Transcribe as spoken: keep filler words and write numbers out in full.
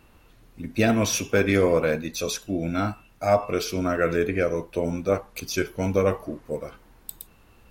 Il piano superiore di ciascuna apre su una galleria rotonda che circonda la cupola.